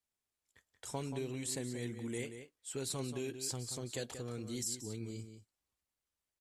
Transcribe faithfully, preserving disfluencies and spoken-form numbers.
trente-deux rue Samuel Goulet, soixante-deux, cinq cent quatre-vingt-dix, Wagnies